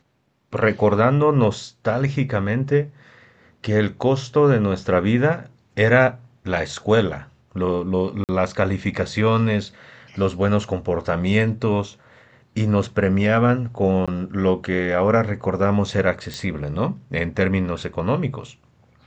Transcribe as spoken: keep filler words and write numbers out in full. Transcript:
recordando nostálgicamente que el costo de nuestra vida era la escuela, lo- lo- las calificaciones, los buenos comportamientos, y nos premiaban con lo que ahora recordamos era accesible, ¿no? En términos económicos.